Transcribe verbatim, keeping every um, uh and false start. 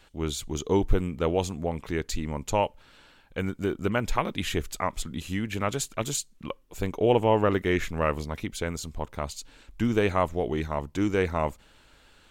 was was open. There wasn't one clear team on top. And the the mentality shift's absolutely huge. And I just I just think all of our relegation rivals, and I keep saying this in podcasts, do they have what we have? Do they have